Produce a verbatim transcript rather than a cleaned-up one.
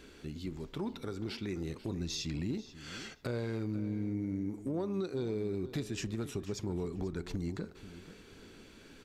Его труд «Размышления о насилии». Он тысяча девятьсот восьмого года книга.